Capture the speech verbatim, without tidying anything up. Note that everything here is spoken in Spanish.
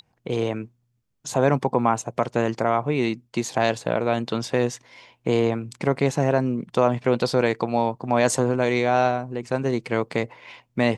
em, saber un poco más aparte del trabajo y distraerse, ¿verdad? Entonces, em, creo que esas eran todas mis preguntas sobre cómo, cómo voy a hacer la brigada, Alexander, y creo que me